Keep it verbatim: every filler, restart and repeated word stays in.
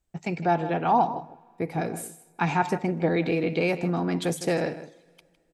think about it at all, because I have to think very day to day at the moment just to